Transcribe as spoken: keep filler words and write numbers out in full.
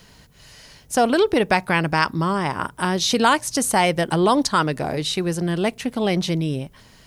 So a little bit of background about Maya. Uh, she likes to say that a long time ago she was an electrical engineer.